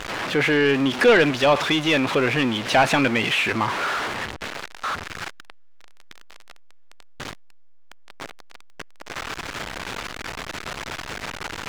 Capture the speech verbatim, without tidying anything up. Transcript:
就是你个人比较推荐或者是你家乡的美食吗？